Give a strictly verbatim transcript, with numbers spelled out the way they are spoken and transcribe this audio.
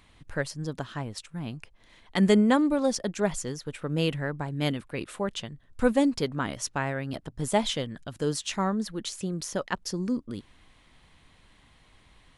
persons of the highest rank, and the numberless addresses which were made her by men of great fortune, prevented my aspiring at the possession of those charms which seemed so absolutely